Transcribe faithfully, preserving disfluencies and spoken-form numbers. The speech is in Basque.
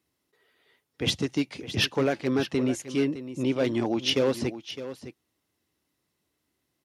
Bestetik, eskolak ematen nizkien ni baino gutxiago zekien.